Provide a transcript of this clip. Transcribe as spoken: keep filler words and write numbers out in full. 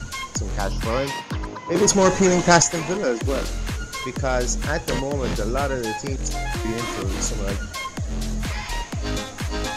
some cash for him. Maybe it's more appealing to Aston Villa as well, because at the moment a lot of the teams be into something like